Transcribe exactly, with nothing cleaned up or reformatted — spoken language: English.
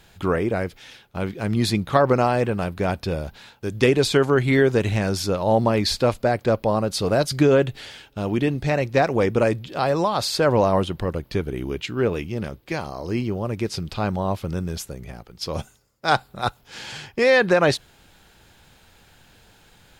great. I've, I've I'm using Carbonite, and I've got uh, the data server here that has uh, all my stuff backed up on it, so that's good. Uh, we didn't panic that way, but I I lost several hours of productivity, which really, you know, golly, you want to get some time off, and then this thing happened. So, and then I.